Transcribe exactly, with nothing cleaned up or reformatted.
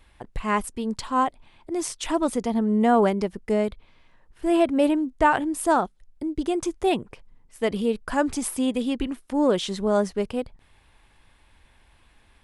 past being taught, and his troubles had done him no end of good, for they had made him doubt himself and begin to think, so that he had come to see that he had been foolish as well as wicked.